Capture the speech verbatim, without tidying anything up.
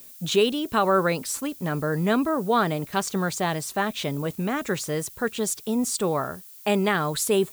J D Power ranks Sleep Number number one in customer satisfaction with mattresses purchased in-store. And now save